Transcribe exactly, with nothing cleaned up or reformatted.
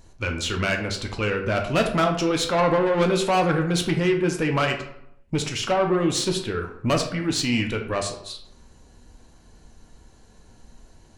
Then Sir Magnus declared that, let Mountjoy Scarborough and his father have misbehaved as they might, Mister Scarborough's sister must be received at Brussels.